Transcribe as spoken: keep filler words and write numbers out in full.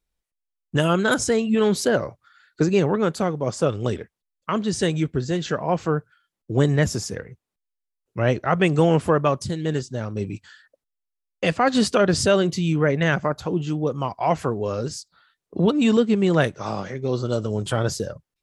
Now, I'm not saying you don't sell, because again, we're going to talk about selling later. I'm just saying you present your offer when necessary, right? I've been going for about ten minutes now, maybe. If I just started selling to you right now, if I told you what my offer was, wouldn't you look at me like, oh, here goes another one trying to sell?